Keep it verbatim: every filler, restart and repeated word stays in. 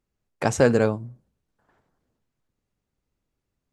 Casa del Dragón.